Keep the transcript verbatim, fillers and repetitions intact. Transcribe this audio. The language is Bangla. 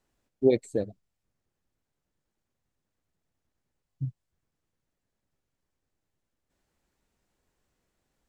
Two Excel.